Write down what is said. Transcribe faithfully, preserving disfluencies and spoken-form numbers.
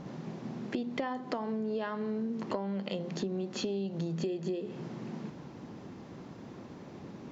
Pita, Tom Yum Goong and Kimchi Jjigae